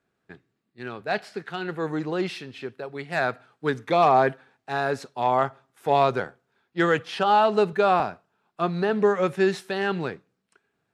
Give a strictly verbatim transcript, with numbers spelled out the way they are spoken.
You know, that's the kind of a relationship that we have with God as our Father. You're a child of God, a member of His family.